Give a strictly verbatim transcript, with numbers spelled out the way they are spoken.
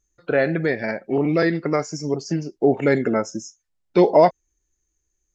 Trend में है online classes versus offline classes. तो